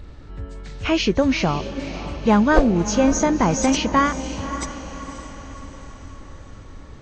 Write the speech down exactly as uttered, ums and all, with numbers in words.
开始动手，两万五千三百三十八。